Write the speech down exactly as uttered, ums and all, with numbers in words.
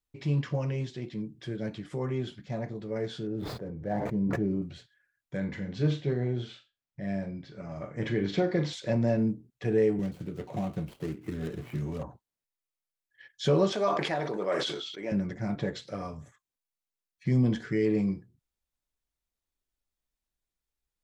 eighteen twenties to eighteen to nineteen forties, mechanical devices, then vacuum tubes, then transistors and uh, integrated circuits, and then today we're in sort of the quantum state era, if you will. So let's talk about mechanical devices, again, in the context of humans creating